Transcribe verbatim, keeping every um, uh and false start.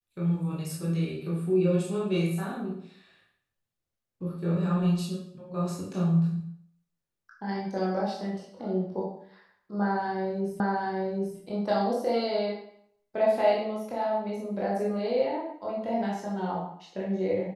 que eu não vou nesse rodê, que eu fui a última vez, sabe? Porque eu realmente não, não gosto tanto. Ah, então é bastante tempo. Mas, mas, então você prefere música mesmo brasileira ou internacional, estrangeira?